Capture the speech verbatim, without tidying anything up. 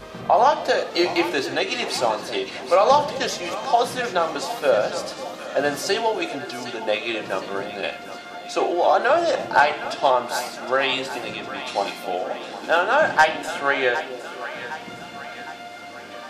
I like to, if, if there's negative signs here, but I like to just use positive numbers first and then see what we can do with the negative number in there. So well, I know that eight times three is going to give me twenty-four. Now I know eight and three are